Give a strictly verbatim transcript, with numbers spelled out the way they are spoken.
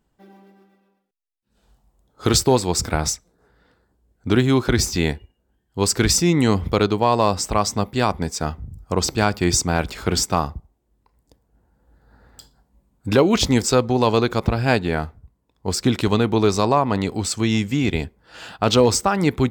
Христос воскрес! Дорогі у Христі, Воскресінню передувала Страсна П'ятниця, розп'яття і смерть Христа. Для учнів це була велика трагедія, оскільки вони були заламані у своїй вірі, адже останні